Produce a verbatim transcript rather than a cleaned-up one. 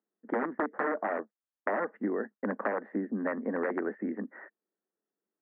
games they play are far fewer in a college season than in a regular season.